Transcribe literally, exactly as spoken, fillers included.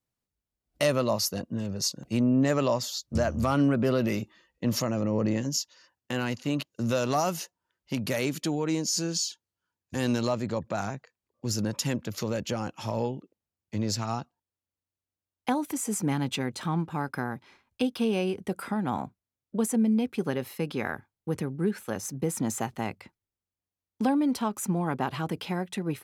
ever lost that nervousness. He never lost that vulnerability in front of an audience. And I think the love he gave to audiences and the love he got back was an attempt to fill that giant hole in his heart. Elvis's manager, Tom Parker, a k a the Colonel, was a manipulative figure with a ruthless business ethic. Luhrmann talks more about how the character reflects